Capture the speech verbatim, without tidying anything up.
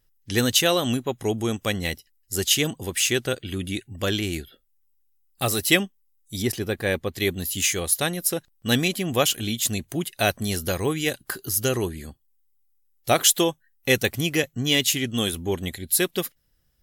Для начала мы попробуем понять, зачем вообще-то люди болеют. А затем, если такая потребность еще останется, наметим ваш личный путь от нездоровья к здоровью. Так что эта книга не очередной сборник рецептов,